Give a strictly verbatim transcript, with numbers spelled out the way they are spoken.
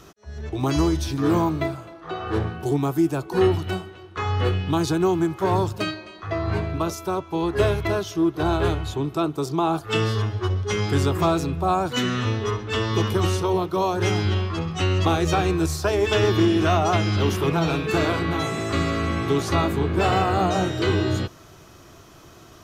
Uma noite longa, por uma vida curta, mas já não me importa. Basta poder te ajudar. São tantas marcas que já fazem parte do que eu sou agora, mas ainda sei me virar. Eu estou na lanterna dos afogados.